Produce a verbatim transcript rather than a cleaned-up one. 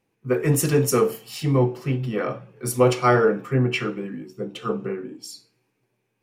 The incidence of hemiplegia is much higher in premature babies than term babies.